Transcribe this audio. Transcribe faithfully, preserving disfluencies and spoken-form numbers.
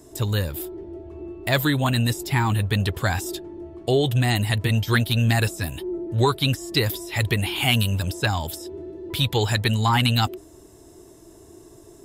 to live. Everyone in this town had been depressed. Old men had been drinking medicine. Working stiffs had been hanging themselves. People had been lining up